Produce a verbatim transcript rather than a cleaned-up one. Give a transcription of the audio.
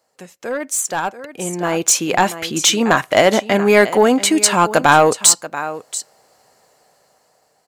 the third step in my T F P G method, and we are going to talk about